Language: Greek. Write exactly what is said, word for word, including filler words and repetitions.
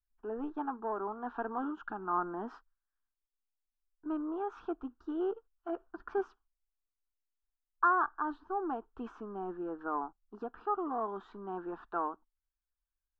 Δηλαδή για να μπορούν να εφαρμόζουν τους κανόνες με μια σχετική, ε, ξέρεις, α, ας δούμε τι συνέβη εδώ, για ποιο λόγο συνέβη αυτό,